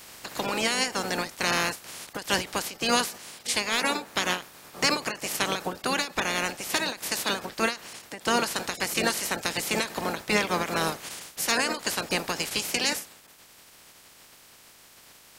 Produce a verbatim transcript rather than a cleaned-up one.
comunidades donde nuestras, nuestros dispositivos llegaron para democratizar la cultura, para garantizar el acceso a la cultura de todos los santafesinos y santafesinas como nos pide el gobernador. Sabemos que son tiempos difíciles,